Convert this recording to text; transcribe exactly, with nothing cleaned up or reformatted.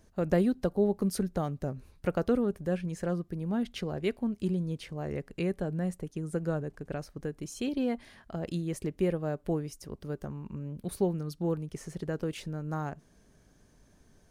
дают такого консультанта, про которого ты даже не сразу понимаешь, человек он или не человек. И это одна из таких загадок как раз вот этой серии. И если первая повесть вот в этом условном сборнике сосредоточена на